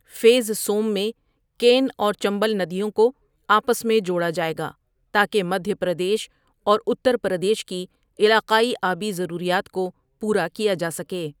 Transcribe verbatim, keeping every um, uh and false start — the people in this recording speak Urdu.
فیز سوم میں کین اور چمبل ندیوں کو آپس میں جوڑا جائے گا تاکہ مدھیہ پردیش اور اتر پردیش کی علاقائی آبی ضروریات کو پورا کیا جا سکے۔